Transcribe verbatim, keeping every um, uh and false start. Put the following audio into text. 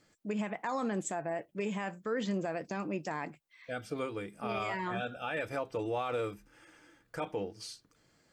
we have elements of it. We have versions of it, don't we, Doug? Absolutely. Yeah. Uh, and I have helped a lot of couples